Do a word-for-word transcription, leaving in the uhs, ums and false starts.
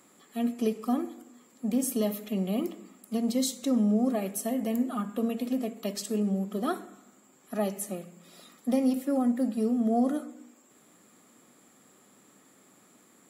and click on this left indent. Then just to move right side, then automatically that text will move to the right side. Then if you want to give more